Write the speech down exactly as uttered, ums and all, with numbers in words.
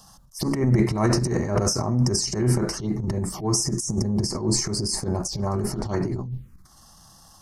Zudem bekleidete er das Amt des stellvertretenden Vorsitzenden des Ausschusses für nationale Verteidigung.